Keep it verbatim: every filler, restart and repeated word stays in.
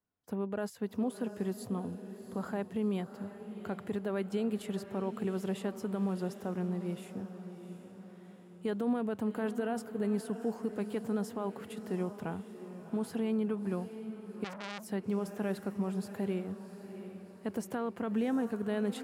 Выбрасывать мусор перед сном — плохая примета. Как передавать деньги через порог или возвращаться домой за оставленной вещью. Я думаю об этом каждый раз, когда несу пухлые пакеты на свалку в четыре утра. Мусор я не люблю. И от него стараюсь как можно скорее. Это стало проблемой, когда я начала